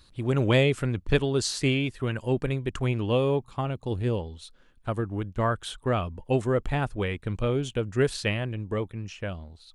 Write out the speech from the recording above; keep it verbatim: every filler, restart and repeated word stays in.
He went away from the pitiless sea through an opening between low conical hills, covered with dark scrub, over a pathway composed of drift sand and broken shells.